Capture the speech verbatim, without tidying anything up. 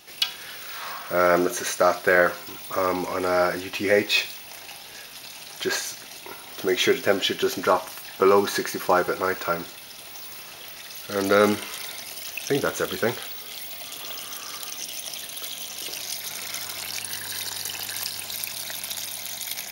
Um, it's a stat there um, on a U T H, just to make sure the temperature doesn't drop below sixty-five at night time. And um, I think that's everything.